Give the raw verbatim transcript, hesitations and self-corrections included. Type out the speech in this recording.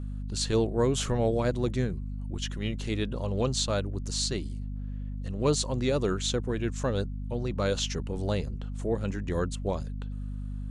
This hill rose from a wide lagoon, which communicated on one side with the sea, and was on the other separated from it only by a strip of land, four hundred yards wide.